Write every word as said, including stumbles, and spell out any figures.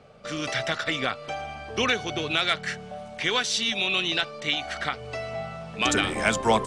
く戦いがどれほど長く険しいものになっていくか、まだ